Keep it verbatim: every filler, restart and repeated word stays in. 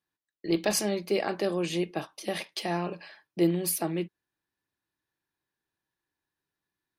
Les personnalités interrogées par Pierre Karl dénoncent sa méthode.